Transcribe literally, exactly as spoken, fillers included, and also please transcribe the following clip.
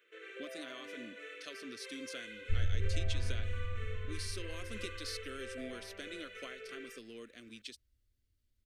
One thing I often tell some of the students I'm, I, I teach is that we so often get discouraged when we're spending our quiet time with the Lord and we just